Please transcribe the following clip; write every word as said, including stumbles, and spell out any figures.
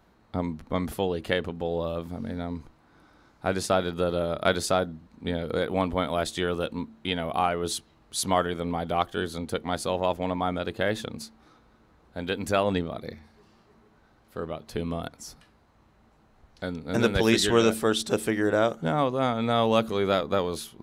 I'm I'm fully capable of. I mean, I'm. I decided that uh, I decided, you know, at one point last year that, you know, I was smarter than my doctors and took myself off one of my medications and didn't tell anybody for about two months. And, and, and the police were the first to figure it out? No, no, no. Luckily, that that was